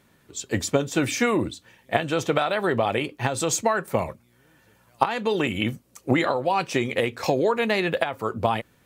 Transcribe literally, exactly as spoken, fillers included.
expensive shoes, and just about everybody has a smartphone. I believe we are watching a coordinated effort by